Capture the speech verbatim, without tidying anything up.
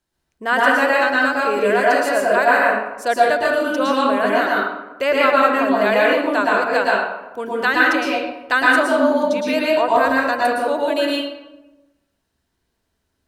नाजाल्यार तांकां केरळाच्या सरकारान सट्ट करून जॉब मेळना ते बाबत मल्याळी म्हूण दाखयता पूण तांचे तांचो मोग जिबेर ओंठार तांचो कोंकणी